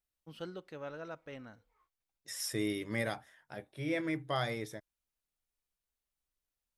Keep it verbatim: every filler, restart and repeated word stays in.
Un sueldo que valga la pena. Sí, mira, aquí en mi país,